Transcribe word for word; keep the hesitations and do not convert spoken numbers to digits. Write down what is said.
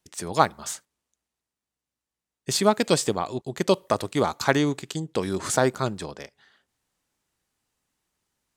必要があります。仕分けとしては、受け取ったときは借受金という負債勘定で、